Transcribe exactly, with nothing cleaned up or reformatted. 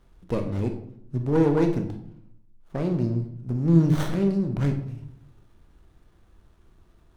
That night, the boy awakened, finding the moon shining brightly.